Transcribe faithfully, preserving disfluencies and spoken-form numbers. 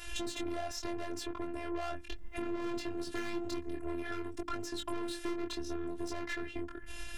Just to be asked and answered when they arrived, and Wellington was very indignant when he heard of the prince's gross favoritism of his Archer Hubert.